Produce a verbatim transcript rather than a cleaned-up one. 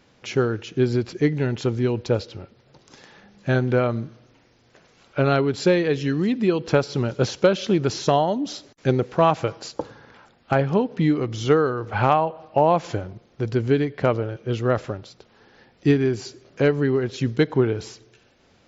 church is its ignorance of the Old Testament. And um, and I would say, as you read the Old Testament, especially the Psalms and the prophets, I hope you observe how often the Davidic covenant is referenced. It is everywhere. It's ubiquitous.